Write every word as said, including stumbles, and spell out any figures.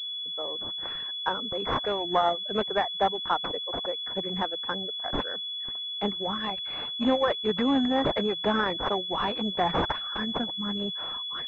both. Um, they still love, and look at that double popsicle stick because I didn't have a tongue depressor. And why? You know what? You're doing this and you're done. So why invest tons of money on